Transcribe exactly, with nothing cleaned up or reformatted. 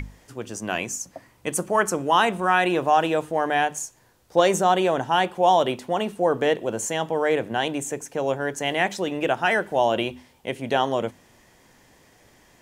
which is nice. It supports a wide variety of audio formats, plays audio in high quality twenty-four bit with a sample rate of ninety-six kilohertz, and actually you can get a higher quality if you download a